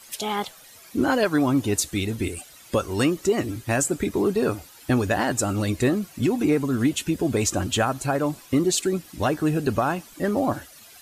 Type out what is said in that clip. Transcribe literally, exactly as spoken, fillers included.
Dad. Not everyone gets B two B, but LinkedIn has the people who do. And with ads on LinkedIn, you'll be able to reach people based on job title, industry, likelihood to buy, and more.